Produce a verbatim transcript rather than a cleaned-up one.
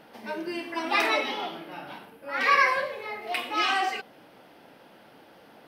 നമുക്ക്